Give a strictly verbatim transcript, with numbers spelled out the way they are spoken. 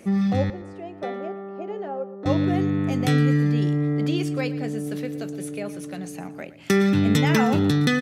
Open string for hit, hit a note, open, and then hit the D. The D is great because it's the fifth of the scales. It's going to sound great. And now